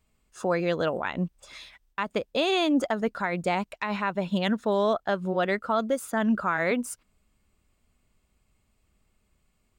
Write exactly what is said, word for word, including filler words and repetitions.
for your little one. At the end of the card deck, I have a handful of what are called the sun cards.